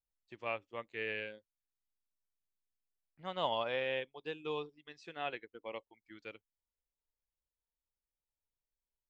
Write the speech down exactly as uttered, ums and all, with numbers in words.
Si fa su anche... No, no, è modello dimensionale che preparo a computer.